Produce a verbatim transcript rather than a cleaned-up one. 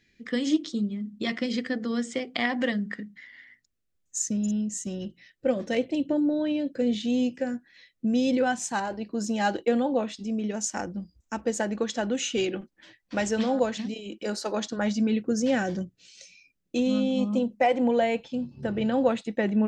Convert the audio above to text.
Canjiquinha. E a canjica doce é a branca. Sim, sim. Pronto, aí tem pamonha, canjica, milho assado e cozinhado. Eu não gosto de milho assado, apesar de gostar do cheiro, mas eu não gosto Uhum. de, eu só gosto mais de milho cozinhado. E tem Uhum. pé de moleque, também não gosto de pé de